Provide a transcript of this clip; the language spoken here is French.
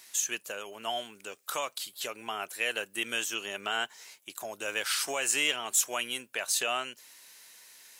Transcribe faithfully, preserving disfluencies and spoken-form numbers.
suite au nombre de cas qui, qui augmenterait là, démesurément et qu'on devait choisir entre soigner une personne